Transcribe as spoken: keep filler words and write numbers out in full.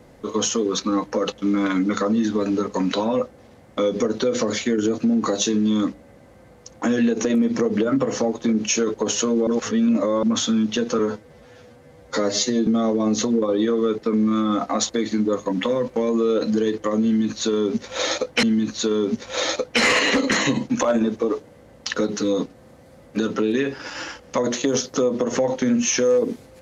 Kosovës në raport me mekanizmat ndërkombëtar. Për të faktikisht gjithmonë ka qenë një le të themi problem për faktin që Kosova ofrin mësë një tjetër ka qenë me avancuar jo vetëm aspektin ndërkombëtar, po edhe drejt pranimit pranimit falni për këtë ndërprerje. Faktikisht për faktin që